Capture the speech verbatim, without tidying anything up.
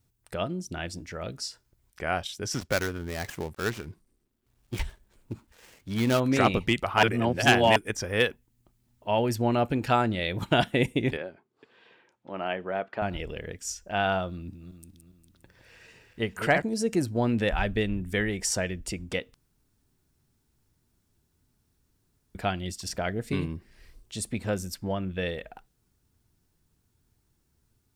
guns, knives, and drugs. Gosh, this is better than the actual version. Yeah, you know me. Drop a beat behind it, and that, it's a hit. Always one up in Kanye when I yeah. when I rap Kanye lyrics. Um, yeah, crack music is one that I've been very excited to get Kanye's discography, mm. just because it's one that